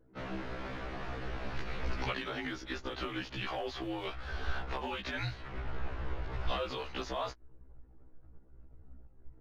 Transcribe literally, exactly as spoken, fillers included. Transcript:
Martina Hingis ist natürlich die haushohe Favoritin. Also, das war's.